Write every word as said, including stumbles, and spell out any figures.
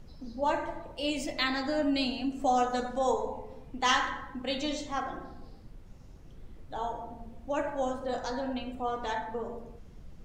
What is another name for the bow that bridges heaven? Now, what was the other name for that bow?